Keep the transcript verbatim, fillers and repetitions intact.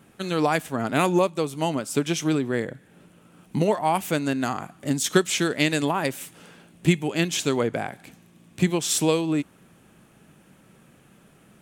turn their life around. And I love those moments. They're just really rare. More often than not, in Scripture and in life, people inch their way back. People slowly